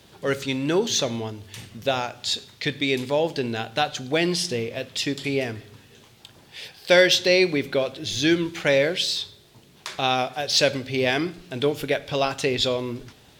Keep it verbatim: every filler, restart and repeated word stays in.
or if you know someone that could be involved in that, that's Wednesday at two p.m. Thursday, we've got Zoom prayers uh, at seven p.m. And don't forget Pilates on